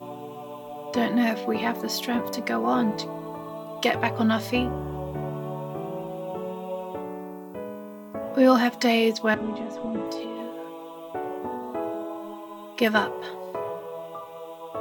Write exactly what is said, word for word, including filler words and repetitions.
Don't know if we have the strength to go on, to get back on our feet. We all have days when we just want to give up.